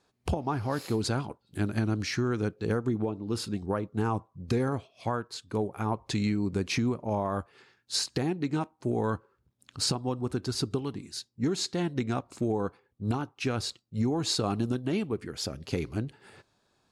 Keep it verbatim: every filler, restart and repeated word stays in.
Paul, my heart goes out, and, and I'm sure that everyone listening right now, their hearts go out to you, that you are standing up for someone with a disabilities. You're standing up for not just your son in the name of your son, Cayman,